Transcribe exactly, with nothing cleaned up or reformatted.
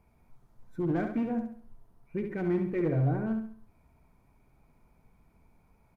Su lápida, ricamente grabada.